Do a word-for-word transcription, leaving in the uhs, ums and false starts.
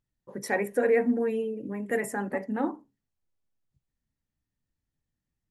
escuchar historias muy, muy interesantes, ¿no?